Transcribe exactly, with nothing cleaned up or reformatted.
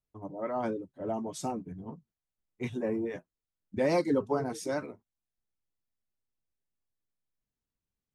Las barra bravas de los que hablábamos antes, ¿no? Es la idea. De ahí a que lo puedan hacer,